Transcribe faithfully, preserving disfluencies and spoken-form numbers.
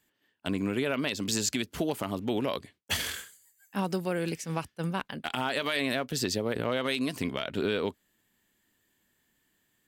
Han ignorerar mig som precis skrivit på för hans bolag. Ja, då var du liksom vattenvärd. Ja, jag var, ja precis. Jag var, jag var ingenting värd. Och